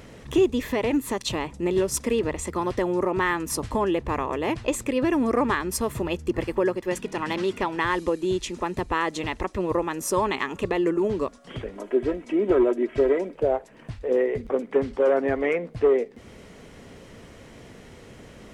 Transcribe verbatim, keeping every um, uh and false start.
Che differenza c'è nello scrivere, secondo te, un romanzo con le parole e scrivere un romanzo a fumetti? Perché quello che tu hai scritto non è mica un albo di cinquanta pagine, è proprio un romanzone, anche bello lungo. Sei molto gentile, la differenza è contemporaneamente